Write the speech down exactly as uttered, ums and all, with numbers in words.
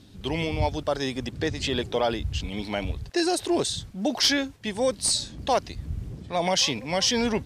Drumul nu a avut parte decât de petici electorale și nimic mai mult. Dezastruos. Bucșe, pivoți, toate. La mașini. Mașini rupt.